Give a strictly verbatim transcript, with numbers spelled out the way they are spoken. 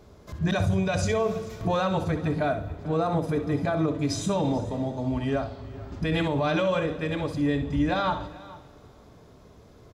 de la Fundación podamos festejar, podamos festejar lo que somos como comunidad. Tenemos valores, tenemos identidad,